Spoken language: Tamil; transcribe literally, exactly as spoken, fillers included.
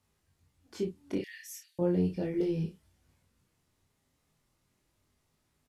சித்திர சோலைகளே